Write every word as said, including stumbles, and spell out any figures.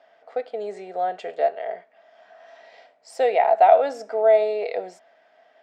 quick and easy lunch or dinner. So yeah, that was great. It was